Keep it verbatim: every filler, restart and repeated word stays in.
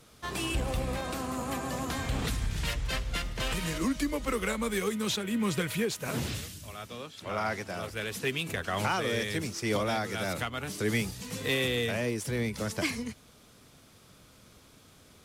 En el último programa de hoy nos salimos del fiesta. Hola a todos. Hola, ¿qué tal? Los del streaming que acabamos ah, de... Ah, del streaming, sí, hola, ¿qué tal? Cámaras. Streaming. Eh... Hey, streaming, ¿cómo estás?